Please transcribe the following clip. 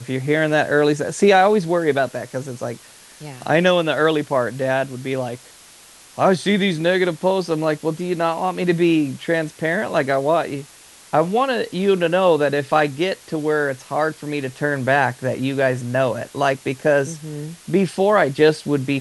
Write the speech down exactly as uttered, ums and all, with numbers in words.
If you're hearing that early, see, I always worry about that because it's like, yeah. I know in the early part, Dad would be like, I see these negative posts. I'm like, well, do you not want me to be transparent? Like I want you, I want you to know that if I get to where it's hard for me to turn back, that you guys know it. Like, because mm-hmm. before I just would be